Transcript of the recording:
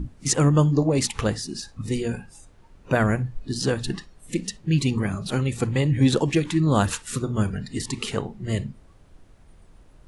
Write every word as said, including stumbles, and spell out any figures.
These are among the waste places of the earth, barren, deserted, fit meeting grounds only for men whose object in life for the moment is to kill men.